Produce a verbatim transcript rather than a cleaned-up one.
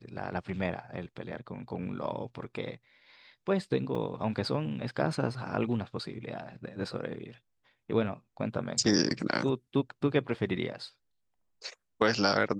la, la primera, el pelear con, con un lobo, porque pues tengo, aunque son escasas, algunas posibilidades de, de sobrevivir. Y bueno, cuéntame, Sí, claro. ¿tú, tú, tú qué preferirías? Pues la verdad,